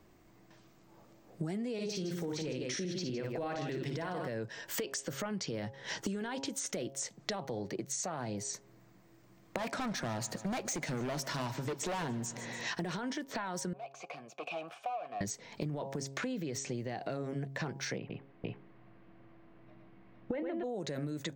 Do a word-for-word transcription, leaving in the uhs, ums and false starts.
When the eighteen forty-eight Treaty of Guadalupe Hidalgo fixed the frontier, the United States doubled its size. By contrast, Mexico lost half of its lands, and one hundred thousand Mexicans became foreigners in what was previously their own country. When the border moved